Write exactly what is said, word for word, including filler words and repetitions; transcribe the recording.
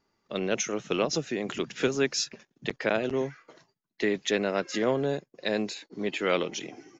On natural philosophy include physics, decailo, degenerazione, and meteorology.